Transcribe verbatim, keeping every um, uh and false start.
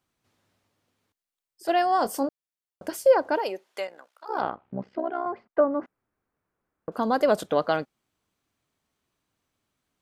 それはその私やから言ってんのか、もうその人のかまではちょっとわからん。